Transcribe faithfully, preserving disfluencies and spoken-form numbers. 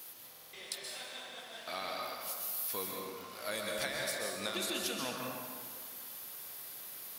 Uh, for uh, in the past or now? Just in general.